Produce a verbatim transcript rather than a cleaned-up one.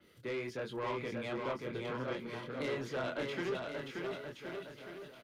days as we're all getting amped up for the tournament is uh, a tradition.